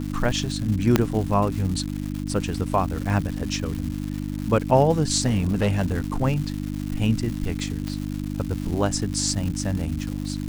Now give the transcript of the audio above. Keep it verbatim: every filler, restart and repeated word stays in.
precious and beautiful volumes, such as the Father Abbot had showed him, but all the same they had their quaint, painted pictures of the blessed saints and angels.